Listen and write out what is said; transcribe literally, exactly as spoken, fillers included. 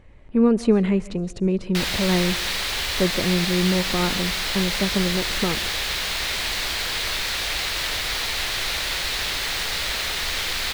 He wants you and Hastings to meet him at Calais, said Sir Andrew more quietly, on the second of next month.